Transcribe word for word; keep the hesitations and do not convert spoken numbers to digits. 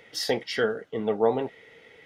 cincture in the Roman